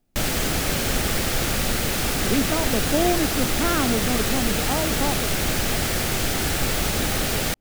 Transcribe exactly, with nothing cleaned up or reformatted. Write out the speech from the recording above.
He thought the fullness of time was going to come into all the prophets.